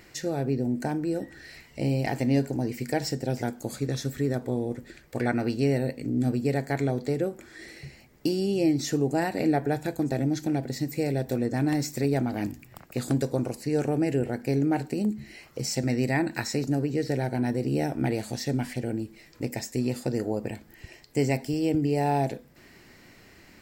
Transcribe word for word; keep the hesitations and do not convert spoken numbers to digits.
Ha habido un cambio, eh, ha tenido que modificarse tras la acogida sufrida por, por la novillera, novillera Carla Otero, y en su lugar en la plaza contaremos con la presencia de la toledana Estrella Magán, que junto con Rocío Romero y Raquel Martín eh, se medirán a seis novillos de la ganadería María José Majeroni de Castillejo de Huebra. Desde aquí enviar